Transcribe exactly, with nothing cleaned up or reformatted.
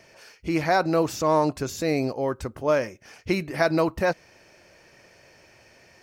He had no song to sing or to play. He had no test.